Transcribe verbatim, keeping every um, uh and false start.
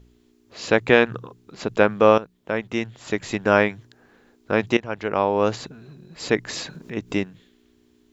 second September nineteen sixty nine nineteen hundred hours six eighteen